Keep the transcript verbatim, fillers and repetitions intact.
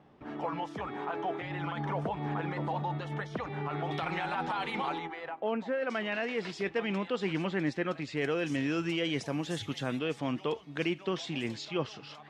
Conmoción al coger el micrófono, el método de expresión, al montarme a la tarima, libera. once de la mañana, diecisiete minutos, seguimos en este noticiero del mediodía y estamos escuchando de fondo gritos silenciosos.